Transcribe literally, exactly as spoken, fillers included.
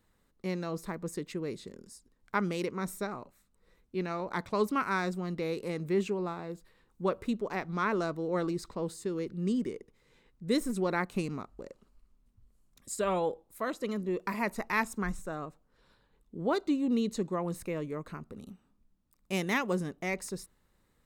in those type of situations. I made it myself. You know, I closed my eyes one day and visualized what people at my level, or at least close to it, needed. This is what I came up with. So first thing I do, I had to ask myself, what do you need to grow and scale your company? And that was an exercise.